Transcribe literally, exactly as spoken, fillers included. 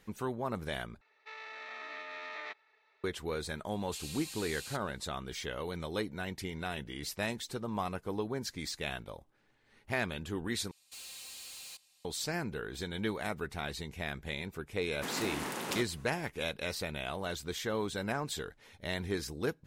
for one of them, which was an almost weekly occurrence on the show in the late nineteen nineties thanks to the Monica Lewinsky scandal. Hammond, who recently Sanders in a new advertising campaign for K F C, is back at S N L as the show's announcer, and his lip